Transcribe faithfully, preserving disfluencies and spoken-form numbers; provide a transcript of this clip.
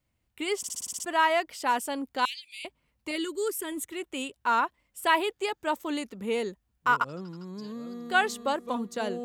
कृष्णदेवरायक शासनकालमे तेलुगु संस्कृति आ साहित्य प्रफुल्लित भेल आ उत्कर्ष पर पहुँचल।